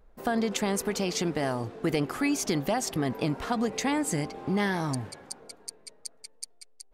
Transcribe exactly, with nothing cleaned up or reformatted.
Funded transportation bill with increased investment in public transit now.